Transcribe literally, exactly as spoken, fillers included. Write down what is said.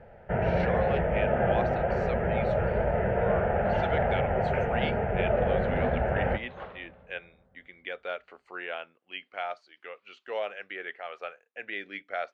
Charlotte and Boston, Southeastern for Pacific. That was free, and for those of you on the free feed, you, and you can get that for free on League Pass. So you go just go on N B A dot com. It's on N B A League Pass